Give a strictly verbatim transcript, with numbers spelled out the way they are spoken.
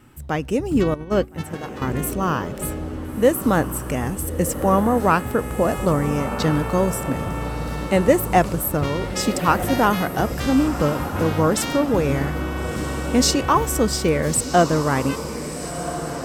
by giving you a look into the artists' lives. This month's guest is former Rockford Poet Laureate Jenna Goldsmith. In this episode, she talks about her upcoming book, The Worse for Wear, and she also shares other writing